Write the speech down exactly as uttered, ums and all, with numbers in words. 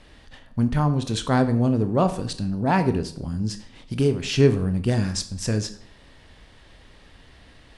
When Tom was describing one of the roughest and raggedest ones, he gave a shiver and a gasp and says,